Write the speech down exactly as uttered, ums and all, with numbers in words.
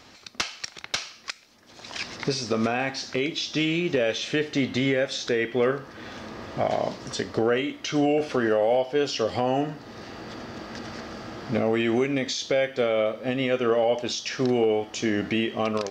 This is the Max H D fifty D F stapler. Uh, it's a great tool for your office or home. You know, you wouldn't expect uh, any other office tool to be unreliable.